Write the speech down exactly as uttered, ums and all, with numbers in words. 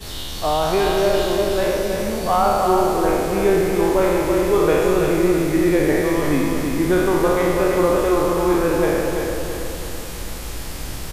Uh, here we are showing like if you are to like three years diploma in your bachelor degree in engineering and technology, either from mechanical, production or automobile manufacturing.